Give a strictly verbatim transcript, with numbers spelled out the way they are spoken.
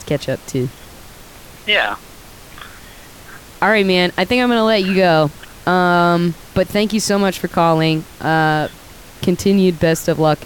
catch up too. Yeah. All right, man. I think I'm gonna let you go. Um, but thank you so much for calling. Uh, continued best of luck